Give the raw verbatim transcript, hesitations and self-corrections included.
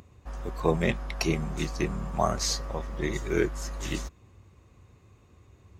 The comet came within mass of the Earth. It